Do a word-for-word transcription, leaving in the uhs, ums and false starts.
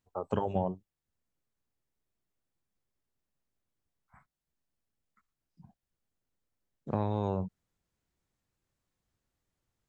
بتاعت روما ولا؟ اه.